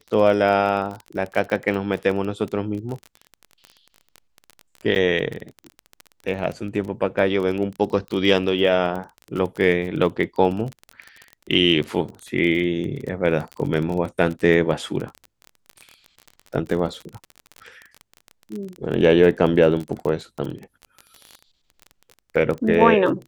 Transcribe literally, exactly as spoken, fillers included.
toda la, la caca que nos metemos nosotros mismos, que desde hace un tiempo para acá yo vengo un poco estudiando ya lo que, lo que como y fu, sí, es verdad, comemos bastante basura, bastante basura. Mm. Bueno, ya yo he cambiado un poco eso también. Espero que, Bueno,